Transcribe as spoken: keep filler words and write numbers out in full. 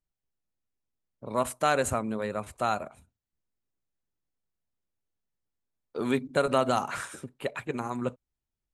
रफ्तार है सामने भाई, रफ्तार। विक्टर दादा क्या के नाम लग।